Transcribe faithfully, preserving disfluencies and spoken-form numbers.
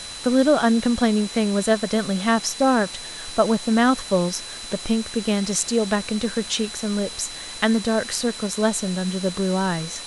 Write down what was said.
The little uncomplaining thing was evidently half-starved, but with the mouthfuls, the pink began to steal back into her cheeks and lips, and the dark circles lessened under the blue eyes.